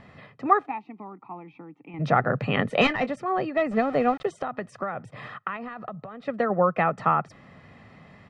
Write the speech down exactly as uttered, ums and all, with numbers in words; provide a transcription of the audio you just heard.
to more fashion-forward collared shirts and jogger pants. And I just want to let you guys know they don't just stop at scrubs. I have a bunch of their workout tops.